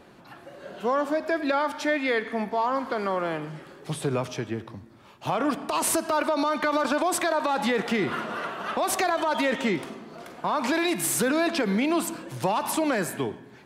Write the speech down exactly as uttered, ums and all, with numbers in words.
Որովհետև լավ չէր երգում, պարոն տնօրեն։ Ո՞նց է լավ չէր երգում։ հարյուր տասը տարվա մանկավարժը ո՞նց կարա վատ երգի։ Ո՞նց կարա վատ երգի։ Անգլերենից զրո էլ չէ, մինուս վաթսուն ես դու։